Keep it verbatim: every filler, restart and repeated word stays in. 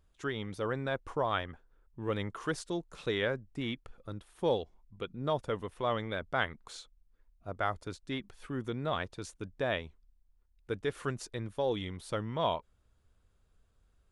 Streams are in their prime, running crystal clear, deep and full, but not overflowing their banks, about as deep through the night as the day. The difference in volume so marked